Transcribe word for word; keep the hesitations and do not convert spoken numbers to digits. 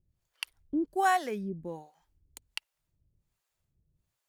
Ŋkua le yibɔ.